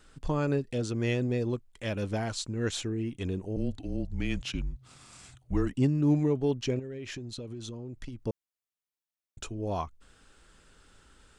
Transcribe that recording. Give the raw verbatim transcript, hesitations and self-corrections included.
upon it as a man may look at a vast nursery in an old, old mansion where innumerable generations of his own people to walk.